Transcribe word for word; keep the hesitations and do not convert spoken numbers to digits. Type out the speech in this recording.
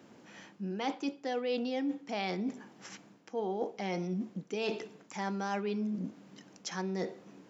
Mediterranean Penne Pho and Date Tamarind Chutney